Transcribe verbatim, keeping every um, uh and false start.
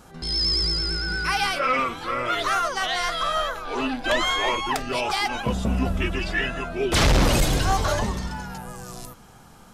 Ay ay. Olamaz. Oyuncaklar dünyasını nasıl yok edeceğimi buldum.